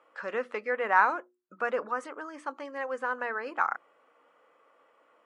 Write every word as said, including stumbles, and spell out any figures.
Could have figured it out, but it wasn't really something that was on my radar.